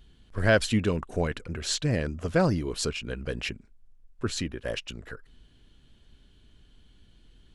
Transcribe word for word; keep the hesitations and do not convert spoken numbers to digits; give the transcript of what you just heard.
"Perhaps you don't quite understand the value of such an invention," proceeded Ashton-Kirk.